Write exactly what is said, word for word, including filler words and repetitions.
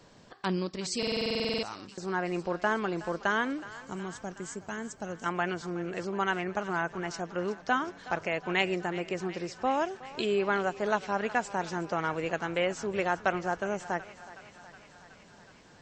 En nutrició és un event important, molt important, amb molts participants, per tant, bueno, és, un, és un bon event per donar a conèixer el producte, perquè coneguin també què és Nutrisport, i bueno, de fet la fàbrica està a Argentona, vull dir que també és obligat per nosaltres estar